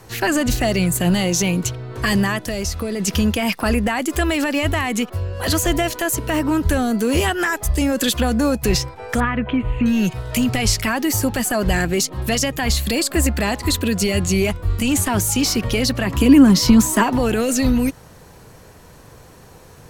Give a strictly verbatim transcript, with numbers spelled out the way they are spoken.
Faz a diferença, né, gente? A Natto é a escolha de quem quer qualidade e também variedade. Mas você deve estar se perguntando, e a Natto tem outros produtos? Claro que sim! Tem pescados super saudáveis, vegetais frescos e práticos para o dia a dia, tem salsicha e queijo para aquele lanchinho saboroso e muito